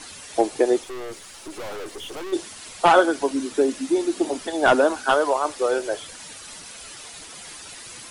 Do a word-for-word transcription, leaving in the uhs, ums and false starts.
ممکنه که ظاهر بشه، ولی فرقش با ویروس‌های دیگه اینه که ممکنه این علائم همه با هم ظاهر نشه.